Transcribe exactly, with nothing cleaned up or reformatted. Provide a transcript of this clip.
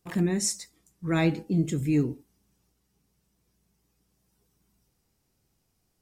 alchemist ride into view.